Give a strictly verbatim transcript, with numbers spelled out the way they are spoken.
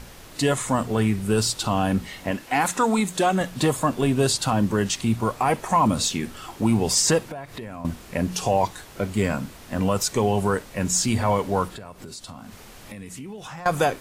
differently this time. And after we've done it differently this time, Bridgekeeper, I promise you, we will sit back down and talk again. And let's go over it and see how it worked out this time. And if you will have that